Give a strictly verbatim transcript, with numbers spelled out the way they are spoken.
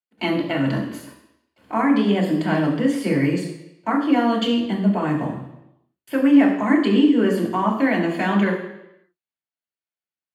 and Evidence. R D has entitled this series, Archaeology and the Bible. So we have R D, who is an author and the founder of